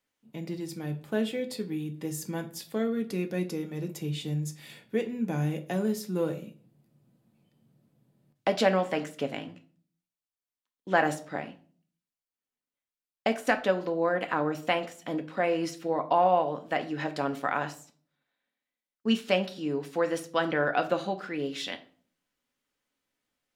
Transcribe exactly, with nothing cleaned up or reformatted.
and it is my pleasure to read this month's Forward Day by Day Meditations written by Ellis Loy. A General Thanksgiving. Let us pray. Accept, O Lord, our thanks and praise for all that you have done for us. We thank you for the splendor of the whole creation.